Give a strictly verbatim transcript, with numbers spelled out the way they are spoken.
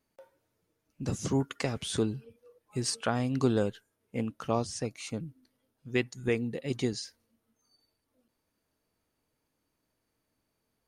The fruit capsule is triangular in cross-section with winged edges.